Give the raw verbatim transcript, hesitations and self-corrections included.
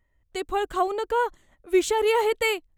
ते फळ खाऊ नका. विषारी आहे ते.